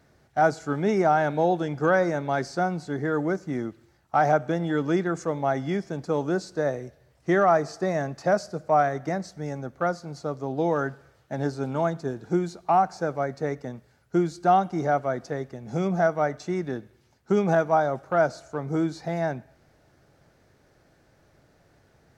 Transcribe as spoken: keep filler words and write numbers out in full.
As for me, I am old and gray, and my sons are here with you. I have been your leader from my youth until this day. Here I stand, testify against me in the presence of the Lord and his anointed. Whose ox have I taken? Whose donkey have I taken? Whom have I cheated? Whom have I oppressed? From whose hand